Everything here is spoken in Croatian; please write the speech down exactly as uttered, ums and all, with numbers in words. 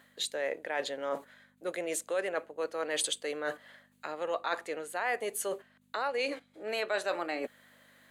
što je građeno dugi niz godina, pogotovo nešto što ima a, vrlo aktivnu zajednicu, ali nije baš da mu ne ide.